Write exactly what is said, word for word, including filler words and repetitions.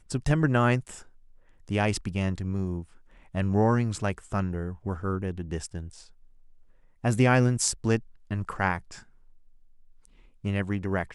September ninth, the ice began to move, and roarings like thunder were heard at a distance, as the island split and cracked in every direction.